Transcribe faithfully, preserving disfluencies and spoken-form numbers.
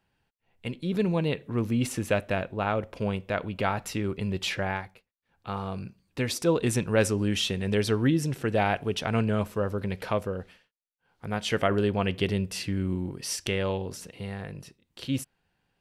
And even when it releases at that loud point that we got to in the track, um, there still isn't resolution. And there's a reason for that, which I don't know if we're ever going to cover. I'm not sure if I really want to get into scales and keys.